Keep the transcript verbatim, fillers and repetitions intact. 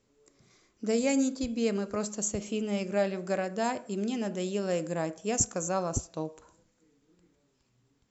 да я не тебе мы просто с афиной играли в города и мне надоело играть я сказала стоп